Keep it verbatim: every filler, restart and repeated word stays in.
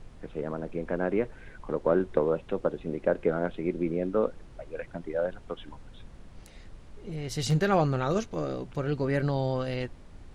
que se llaman aquí en Canarias, con lo cual todo esto parece indicar que van a seguir viniendo en mayores cantidades en los próximos meses. Eh, ¿Se sienten abandonados por, por el gobierno eh,